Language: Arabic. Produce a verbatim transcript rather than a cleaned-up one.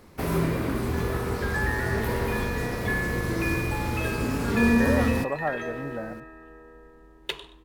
بصراحة جميلة يعني.